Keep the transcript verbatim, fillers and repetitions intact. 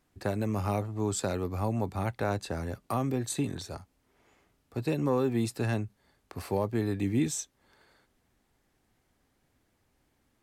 Chaitanya Mahaprabhu Sarvabhauma Bhattacharya om velsignelser. På den måde viste han på forbilledlig vis,